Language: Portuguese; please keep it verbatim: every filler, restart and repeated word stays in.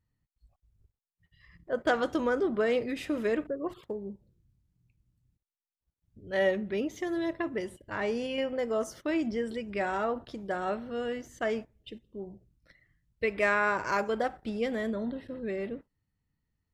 Eu tava tomando banho e o chuveiro pegou fogo. É, bem em cima da minha cabeça. Aí o negócio foi desligar o que dava e sair, tipo, pegar água da pia, né? Não do chuveiro.